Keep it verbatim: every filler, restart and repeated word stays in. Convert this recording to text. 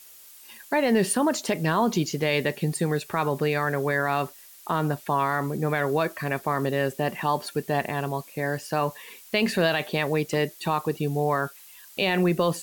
Right. And there's so much technology today that consumers probably aren't aware of on the farm, no matter what kind of farm it is, that helps with that animal care. So thanks for that. I can't wait to talk with you more. And we both